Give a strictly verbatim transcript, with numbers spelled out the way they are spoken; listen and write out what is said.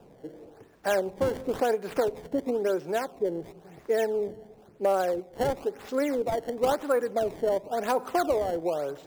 and first decided to start sticking those napkins in my plastic sleeve, I congratulated myself on how clever I was